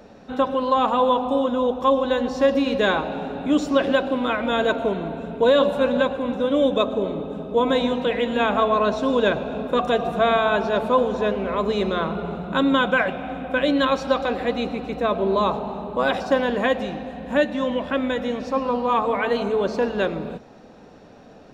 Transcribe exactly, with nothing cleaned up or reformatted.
اتقوا الله وقولوا قولا سديدا يصلح لكم أعمالكم ويغفر لكم ذنوبكم ومن يطع الله ورسوله فقد فاز فوزا عظيما. أما بعد، فإن أصدق الحديث كتاب الله، وأحسن الهدي هدي محمد صلى الله عليه وسلم،